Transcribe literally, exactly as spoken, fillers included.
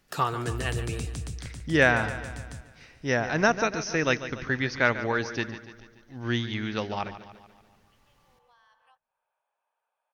Kahneman enemy. Yeah. Yeah, and that's not to say like the previous God of Wars didn't reuse a lot of